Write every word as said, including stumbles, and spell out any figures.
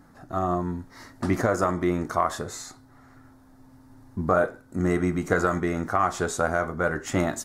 um, because I'm being cautious. But maybe because I'm being cautious, I have a better chance.